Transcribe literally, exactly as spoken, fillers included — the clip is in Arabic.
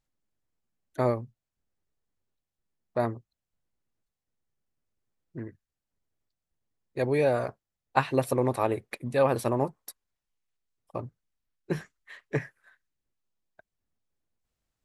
اه، فاهمك. مم. يا ابويا، احلى صالونات عليك، اديها واحده صالونات. خلاص.